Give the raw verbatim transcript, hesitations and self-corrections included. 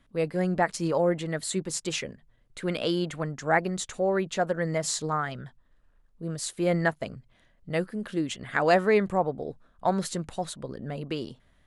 We are going back to the origin of superstition, to an age when dragons tore each other in their slime. We must fear nothing, no conclusion, however improbable, almost impossible it may be.